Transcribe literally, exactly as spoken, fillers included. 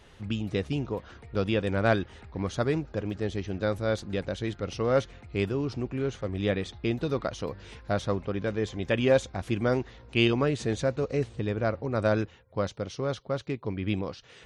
vinte e cinco do Día de Nadal. Como saben, permítense xuntanzas de ata seis persoas e dous núcleos familiares. En todo caso, as autoridades sanitarias afirman que o máis sensato é celebrar o Nadal coas persoas coas que convivimos.